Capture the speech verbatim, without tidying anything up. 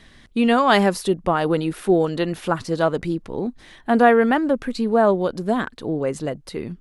You know I have stood by when you fawned and flattered other people, and I remember pretty well what that always led to.